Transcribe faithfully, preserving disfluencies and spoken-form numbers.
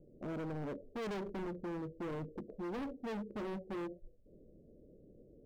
automatic photo finishing machines to correctly process